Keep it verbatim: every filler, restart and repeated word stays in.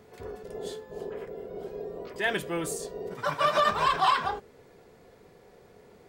Damage boost.